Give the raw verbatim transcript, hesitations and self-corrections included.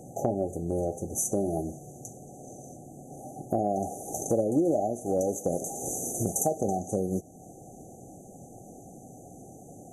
corner of the mill to the fan. Uh, what I realized was that the puppet I'm playing